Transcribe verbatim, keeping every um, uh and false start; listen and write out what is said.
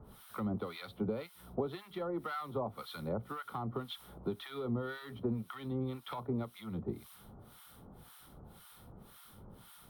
Sacramento yesterday, was in Jerry Brown's office, and after a conference, the two emerged and grinning and talking up unity.